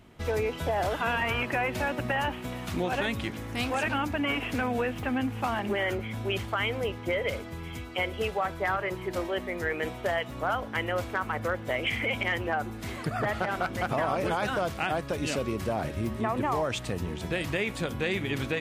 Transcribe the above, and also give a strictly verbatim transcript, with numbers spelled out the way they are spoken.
Enjoy your show. Hi, you guys are the best. Well, what thank a, you. Thanks. What a combination of wisdom and fun. When we finally did it, and he walked out into the living room and said, well, I know it's not my birthday, and um, sat down on the couch. Oh, I, I thought I, I thought you yeah. said he had died. He, he no, divorced no. ten years ago. Dave, Dave, Dave, it was Dave